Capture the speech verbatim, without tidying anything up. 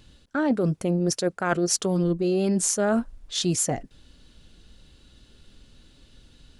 "I don't think Mister Cardlestone will be in, sir," she said.